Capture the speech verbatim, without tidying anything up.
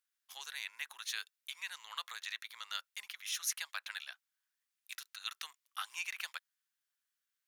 സഹോദരൻ എന്നെക്കുറിച്ച് ഇങ്ങനെ നുണ പ്രചരിപ്പിക്കുമെന്ന് എനിക്ക് വിശ്വസിക്കാൻ പറ്റണില്ല. ഇത് തീർത്തും അംഗീകരിക്കാൻ പറ്റും.